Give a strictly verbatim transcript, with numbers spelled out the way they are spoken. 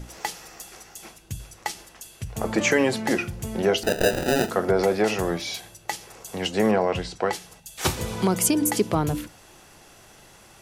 А ты чего не спишь? Я ж когда я задерживаюсь, не жди меня, ложись спать. Максим Степанов.